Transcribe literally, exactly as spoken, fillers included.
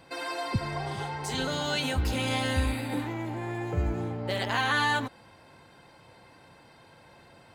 Do you care that I'm